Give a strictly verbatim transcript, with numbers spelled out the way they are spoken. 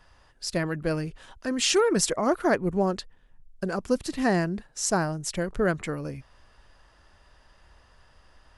stammered Billy. "I'm sure Mister Arkwright would want—" An uplifted hand silenced her peremptorily.